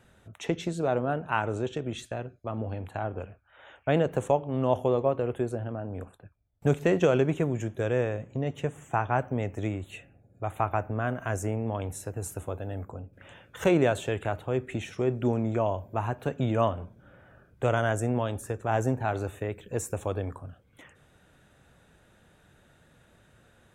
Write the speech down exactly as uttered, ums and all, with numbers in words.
چه چیزی برای من ارزش بیشتر و مهمتر داره و این اتفاق ناخودآگاه داره توی ذهن من میفته. نکته جالبی که وجود داره اینه که فقط مدریک و فقط من از این مایندست استفاده نمی‌کنیم. خیلی از شرکت‌های پیشرو دنیا و حتی ایران دارن از این مایندست و از این طرز فکر استفاده می‌کنن.